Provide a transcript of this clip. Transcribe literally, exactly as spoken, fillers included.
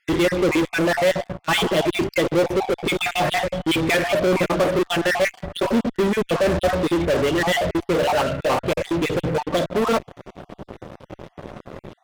Detail को fill करना है। फाइंड एग्जिट चेकबॉक्स को क्लिक करना है, ये कैप्चा कोड यहां पर फिल करना है, तो उस प्रीव्यू बटन पर क्लिक कर देना है। इसके बाद आपको आपके एप्लीकेशन का पूरा